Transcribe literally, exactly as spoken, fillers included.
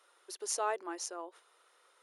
I was beside myself.